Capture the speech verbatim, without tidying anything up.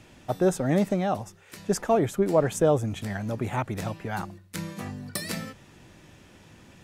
About this or anything else, just call your Sweetwater sales engineer and they'll be happy to help you out.